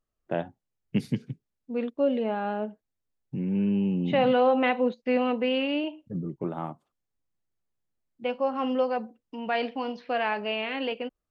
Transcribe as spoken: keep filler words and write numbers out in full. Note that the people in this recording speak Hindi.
है। बिल्कुल यार। हम्म। चलो मैं पूछती हूँ अभी। बिल्कुल हाँ। देखो हम लोग अब मोबाइल फोन्स पर आ गए हैं, लेकिन